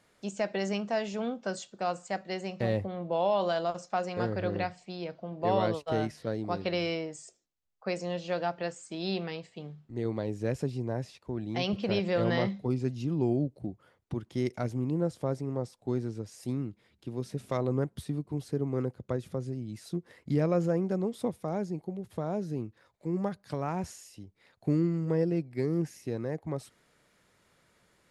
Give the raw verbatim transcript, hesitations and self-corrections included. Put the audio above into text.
E se apresenta juntas, tipo, que elas se apresentam É, com bola, elas fazem uma aham. coreografia com Eu acho que é bola, isso aí com mesmo. aqueles coisinhas de jogar pra cima, enfim. Meu, mas essa ginástica É olímpica é incrível, uma né? coisa de louco, porque as meninas fazem umas coisas assim que você fala, não é possível que um ser humano é capaz de fazer isso, e elas ainda não só fazem, como fazem com uma classe, com uma elegância, né, com uma